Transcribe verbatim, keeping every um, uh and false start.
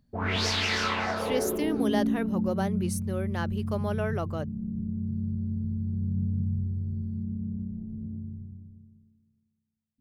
সৃষ্টিৰ মূলাধাৰ ভগৱান বিষ্ণুৰ নাভিকমলৰ লগত